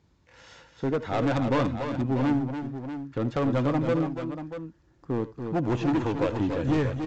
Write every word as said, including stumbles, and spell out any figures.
저희가 다음에 한번 이 부분은 변창흠 장관 한번 그 모시는 게 좋을 것 같아요. 예.